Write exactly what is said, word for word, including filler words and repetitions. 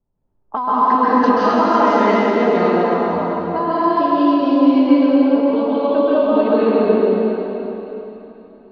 아, 그, 그 가사 잘 기억이 안 나요. 하기는 어쩌면 뭐 이런, 이런.